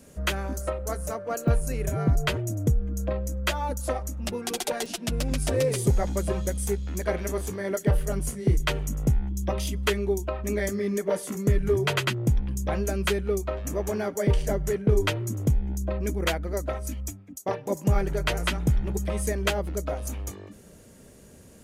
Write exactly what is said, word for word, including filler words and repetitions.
Las wazawala siraka Tatsa mbuluka ishmuse Suka bazin taxit Nekar neba sumelo kia fransi Bakshipengo Nenga emi neba sumelo Banlanzelo Wabona kwa ishabelo Niku raga kagaza Pak Bob Marley kagaza Niku peace and love kagaza